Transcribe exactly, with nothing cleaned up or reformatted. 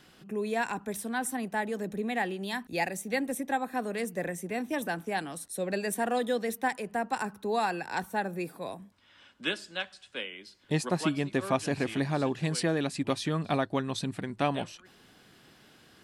Incluía a personal sanitario de primera línea y a residentes y trabajadores de residencias de ancianos. Sobre el desarrollo de esta etapa actual, Azar dijo: Esta siguiente fase refleja la urgencia de la situación a la cual nos enfrentamos.